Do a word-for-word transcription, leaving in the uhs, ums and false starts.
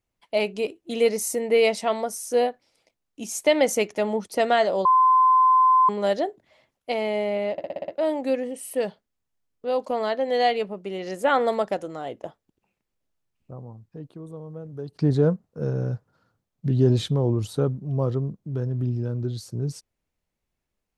e, ge- ilerisinde yaşanması istemesek de muhtemel olanların e, öngörüsü ve o konularda neler yapabiliriz anlamak adınaydı. Tamam. Peki o zaman ben bekleyeceğim. Ee, bir gelişme olursa umarım beni bilgilendirirsiniz.